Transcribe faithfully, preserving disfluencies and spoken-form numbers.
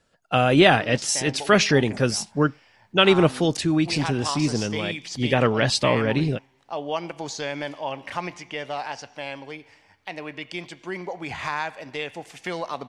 Uh, yeah, it's it's frustrating because we're not even a full two weeks into the season, and like you got to rest already. A wonderful sermon on coming together as a family, and then we begin to bring what we have and therefore fulfill other